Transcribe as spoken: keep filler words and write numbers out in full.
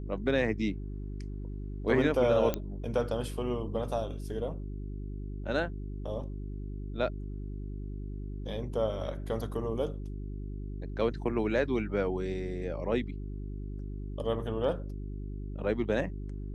ربنا يهديه طب ويهدينا انت كلنا برضه. انت ما بتعملش فولو بنات على الانستجرام؟ انا اه. لا، يعني انت اكونتك كله ولاد؟ الكونت كله ولاد والب... وقرايبي. قربك الولاد؟ قرايبي البنات.